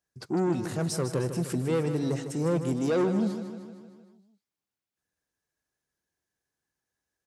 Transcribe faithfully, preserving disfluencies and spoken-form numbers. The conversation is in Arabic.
تقول خمسة وثلاثين بالمئة من الاحتياج اليومي